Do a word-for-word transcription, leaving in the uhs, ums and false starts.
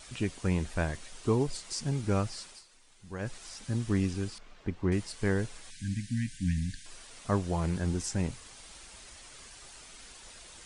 Tragically, in fact, ghosts and gusts, breaths and breezes, the Great Spirit and the Great Wind are one and the same.